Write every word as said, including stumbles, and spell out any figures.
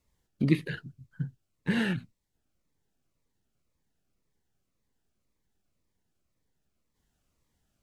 دي في